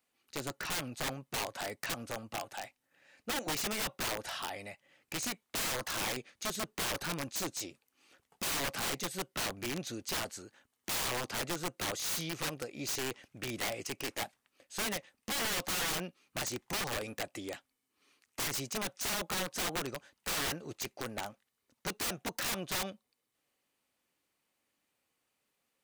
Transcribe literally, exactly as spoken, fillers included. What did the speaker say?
叫做抗中保台，抗中保台。那为什么要保台呢？其实保台就是保他们自己，保台就是保民主价值，保台就是保西方的一些未来的这个价值。所以呢，保护台湾嘛是保护因家己啊。但是这么糟糕糟糕来讲，台湾有一群人不但不抗中，